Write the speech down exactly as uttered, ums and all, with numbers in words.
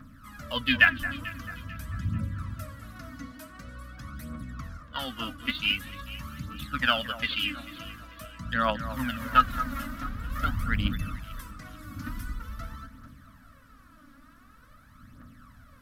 I'll do that. All the fishies. Look at all the fishies. They're all swimming with us. So pretty.